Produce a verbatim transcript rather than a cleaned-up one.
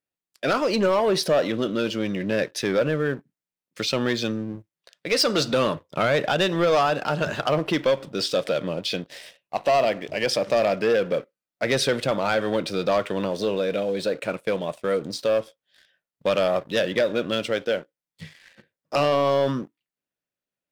And I, you know, I always thought your lymph nodes were in your neck too. I never, for some reason, I guess I'm just dumb. All right, I didn't realize. I don't, I don't keep up with this stuff that much, and I thought I, I guess I thought I did, but I guess every time I ever went to the doctor when I was little, they'd always like kind of feel my throat and stuff. But uh, yeah, you got lymph nodes right there. Um,